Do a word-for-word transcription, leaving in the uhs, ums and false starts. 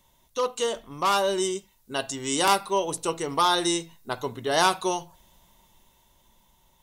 Toke mbali na T V yako, usitoke mbali na kompyuta yako.